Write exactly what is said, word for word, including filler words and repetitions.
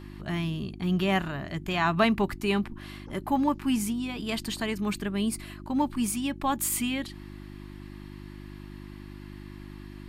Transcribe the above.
em, em guerra até há bem pouco tempo, como a poesia, e esta história demonstra bem isso, como a poesia pode ser